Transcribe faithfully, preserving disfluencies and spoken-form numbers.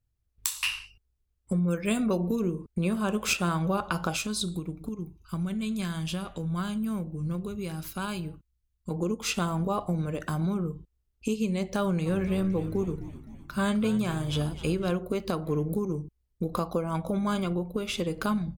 Omu rurembo guru niyo harikushangwa akashozi guruguru hamwe n'enyanja. Omwanya ogu n'ogw'ebyafaayo ogurikushangwa omuri Amuru haihi n'etawuni y'orurembo guru, kandi enyanja ei barikweta guruguru gukakora nk'omwanya gw'okwesherekamu